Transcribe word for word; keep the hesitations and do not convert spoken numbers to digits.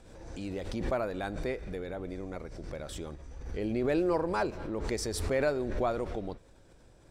y de aquí para adelante deberá venir una recuperación. El nivel normal, lo que se espera de un cuadro como